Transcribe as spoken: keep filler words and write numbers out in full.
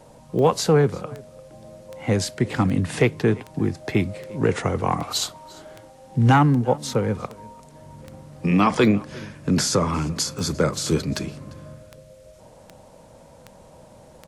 whatsoever has become infected with pig retrovirus. None whatsoever. Nothing in science is about certainty.